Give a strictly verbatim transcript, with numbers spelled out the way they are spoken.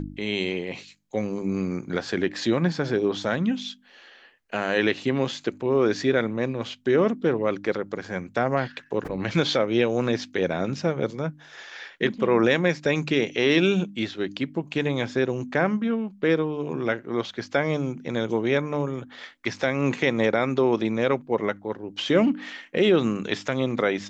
eh, con las elecciones hace dos años. Uh, elegimos, te puedo decir, al menos peor, pero al que representaba que por lo menos había una esperanza, ¿verdad? El uh-huh. problema está en que él y su equipo quieren hacer un cambio, pero la, los que están en, en el gobierno, que están generando dinero por la corrupción, ellos están enraizados